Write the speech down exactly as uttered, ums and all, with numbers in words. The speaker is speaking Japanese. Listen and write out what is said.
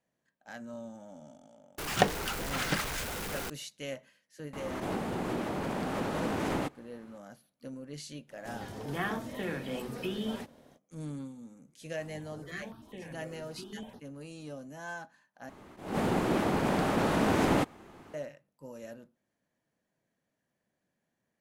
あのー、託して、それでくれるのはとても嬉しいから、うん、気兼ねのない気兼ねをしなくてもいいようなあこうやる。